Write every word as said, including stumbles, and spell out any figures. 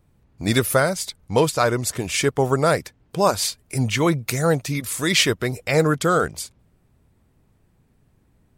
Need it fast? Most items can ship overnight. Plus, enjoy guaranteed free shipping and returns.